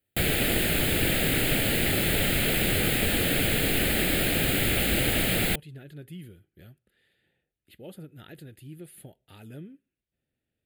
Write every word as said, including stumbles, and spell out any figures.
Brauchte ich eine Alternative, ja. Ich brauche eine Alternative vor allem,